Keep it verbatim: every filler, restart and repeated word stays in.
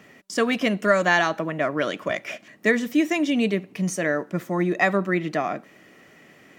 So we can throw that out the window really quick. There's a few things you need to consider before you ever breed a dog.